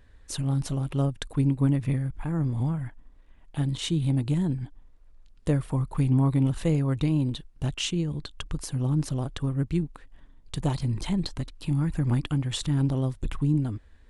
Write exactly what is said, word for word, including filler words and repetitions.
Sir Launcelot loved Queen Guinevere Paramore, and she him again. Therefore Queen Morgan le Fay ordained that shield to put Sir Launcelot to a rebuke, to that intent that King Arthur might understand the love between them,